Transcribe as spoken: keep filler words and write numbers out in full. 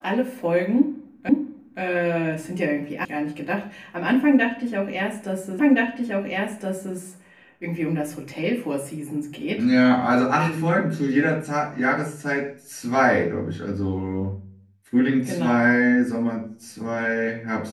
alle Folgen äh, sind ja irgendwie gar nicht gedacht. Am Anfang dachte ich auch erst, dass es, am Anfang dachte ich auch erst, dass es irgendwie um das Hotel Four Seasons geht. Ja, also acht Folgen zu jeder Za Jahreszeit zwei, glaube ich. Also Frühling zwei, genau. Sommer zwei, Herbst